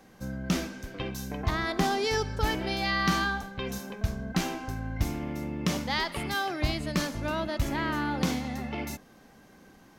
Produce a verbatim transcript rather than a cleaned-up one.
I know you put me out, but that's no reason to throw the towel in.